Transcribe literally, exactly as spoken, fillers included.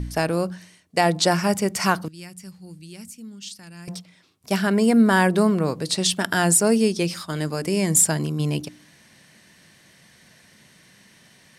رو در جهت تقویت هویتی مشترک که همه مردم رو به چشم اعضای یک خانواده انسانی می‌نگرد.